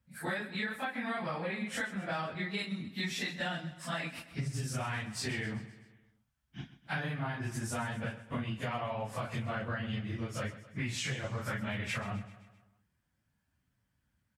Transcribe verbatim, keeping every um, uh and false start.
Where, you're a fucking robot. What are you tripping about? You're getting your shit done. Like, it's designed to. I didn't mind his design, but when he got all fucking vibranium, he looks like he straight up looks like Megatron.